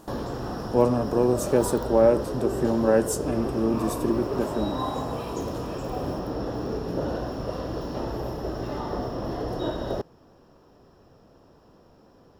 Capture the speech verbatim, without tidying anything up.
Warner Brothers has acquired the film rights and will distribute the film.